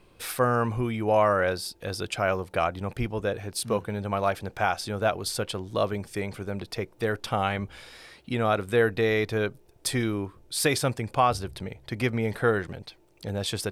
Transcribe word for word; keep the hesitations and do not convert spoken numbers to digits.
affirm who you are as as a child of God. You know, people that had spoken mm. into my life in the past, you know, that was such a loving thing for them to take their time, you know, out of their day to to say something positive to me, to give me encouragement. And that's just a